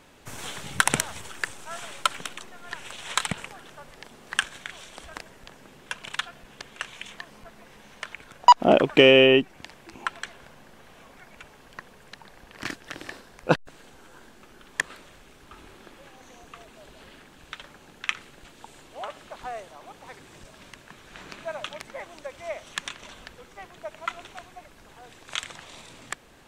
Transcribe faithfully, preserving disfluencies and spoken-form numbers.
はい、オッケー。